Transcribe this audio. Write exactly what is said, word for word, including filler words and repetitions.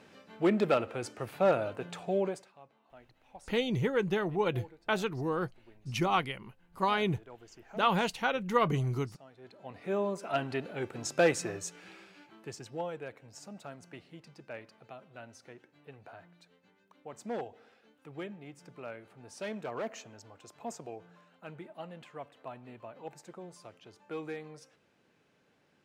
Wind developers prefer the tallest hub height possible. Pain here and there would, as it were, jog him, crying, "Thou hast had a drubbing, good." On hills and in open spaces. This is why there can sometimes be heated debate about landscape impact. What's more, the wind needs to blow from the same direction as much as possible and be uninterrupted by nearby obstacles such as buildings,